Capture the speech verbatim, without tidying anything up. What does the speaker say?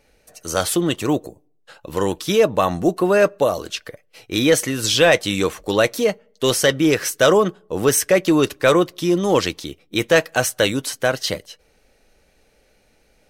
засунуть руку. В руке бамбуковая палочка, и если сжать ее в кулаке, то с обеих сторон выскакивают короткие ножики и так остаются торчать.